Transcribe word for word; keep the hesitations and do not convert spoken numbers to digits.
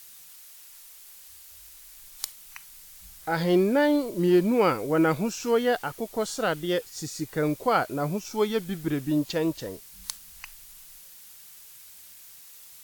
Ahennan mienu a wɔn ahosuo yɛ akokɔ sradeɛ sisi kanko a n'ahosuo yɛ bibire bi nkyɛnkyɛn.